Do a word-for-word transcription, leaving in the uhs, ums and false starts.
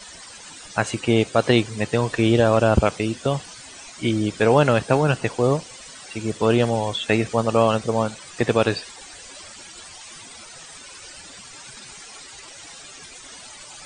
Así que Patrick, me tengo que ir ahora rapidito. Y, pero bueno, está bueno este juego. Así que podríamos seguir jugándolo en otro momento. ¿Qué te parece?